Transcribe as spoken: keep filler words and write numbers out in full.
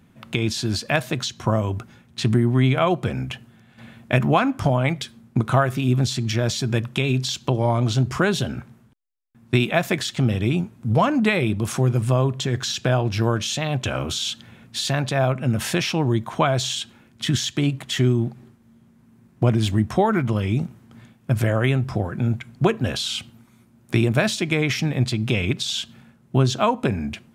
Gates' ethics probe to be reopened. At one point, McCarthy even suggested that Gates belongs in prison. The Ethics Committee, one day before the vote to expel George Santos, sent out an official request to speak to what is reportedly a very important witness. The investigation into Gates was opened